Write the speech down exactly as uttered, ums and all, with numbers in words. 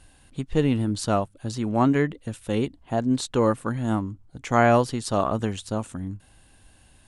He pitied himself as he wondered if fate had in store for him the trials he saw others suffering.